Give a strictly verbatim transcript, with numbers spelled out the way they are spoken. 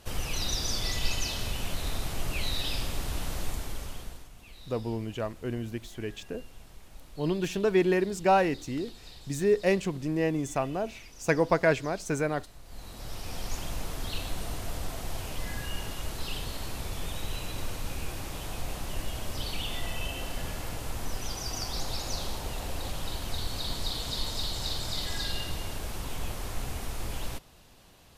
da bulunacağım önümüzdeki süreçte. Onun dışında verilerimiz gayet iyi. Bizi en çok dinleyen insanlar Sagopa Kajmer, Sezen Aksu.